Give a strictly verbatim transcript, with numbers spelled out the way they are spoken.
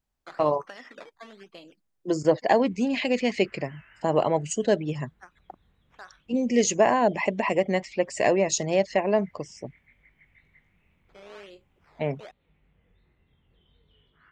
اه فاقترح بقى كوميدي تاني. بالظبط، او اديني حاجه فيها فكره فبقى مبسوطه بيها. صح. صح. انجلش بقى بحب حاجات نتفليكس قوي عشان هي فعلا قصه. اوكي. مم.